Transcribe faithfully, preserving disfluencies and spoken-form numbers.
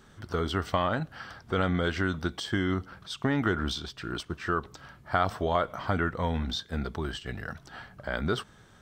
But those are fine. Then I measured the two screen grid resistors, which are half watt, one hundred ohms in the Blues Junior. And this